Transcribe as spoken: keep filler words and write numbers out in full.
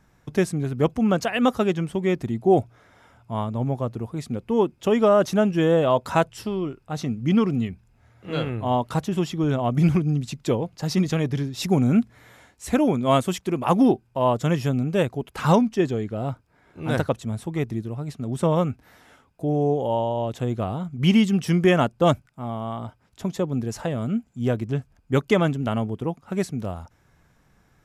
못했습니다. 그래서 몇 분만 짤막하게 좀 소개해드리고 어, 넘어가도록 하겠습니다. 또 저희가 지난주에 어, 가출하신 민호루님 음. 어, 가출 소식을 어, 민호루님이 직접 자신이 전해드리시고는 새로운 어, 소식들을 마구 어, 전해주셨는데 그것도 다음 주에 저희가 네. 안타깝지만 소개해드리도록 하겠습니다. 우선 그 어, 저희가 미리 좀 준비해놨던 어, 청취자분들의 사연 이야기들 몇 개만 좀 나눠보도록 하겠습니다.